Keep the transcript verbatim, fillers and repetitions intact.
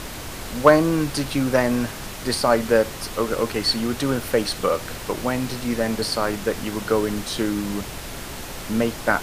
when did you then decide that, okay, okay, so you were doing Facebook, but when did you then decide that you were going to make that